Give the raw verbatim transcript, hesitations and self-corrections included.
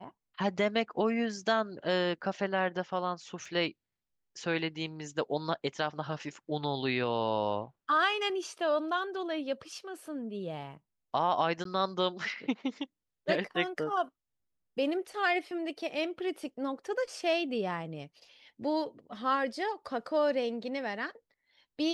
Ha demek o yüzden e, kafelerde falan sufle söylediğimizde onun etrafında hafif un oluyor. Aynen işte ondan dolayı yapışmasın diye. Aa, aydınlandım. Ve Gerçekten. kanka benim tarifimdeki en pratik nokta da şeydi yani. Bu harca kakao rengini veren bir